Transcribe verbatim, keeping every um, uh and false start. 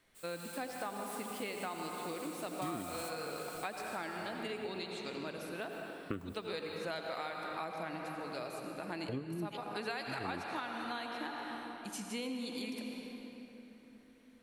Birkaç damla sirke damlatıyorum. Sabah hmm. aç karnına direkt onu içiyorum ara sıra. Bu da böyle güzel bir alternatif oluyor aslında. Hani hmm. sabah özellikle aç karnındayken içeceğin ilk